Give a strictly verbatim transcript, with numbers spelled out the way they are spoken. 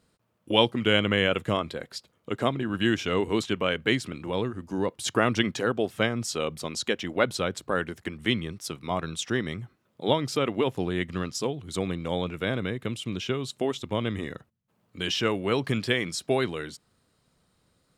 Welcome to Anime Out of Context, a comedy review show hosted by a basement dweller who grew up scrounging terrible fan subs on sketchy websites prior to the convenience of modern streaming, alongside a willfully ignorant soul whose only knowledge of anime comes from the shows forced upon him here. This show will contain spoilers.